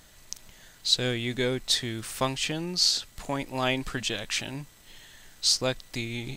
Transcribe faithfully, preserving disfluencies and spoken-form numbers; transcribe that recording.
So you go to Functions, Point Line Projection, select the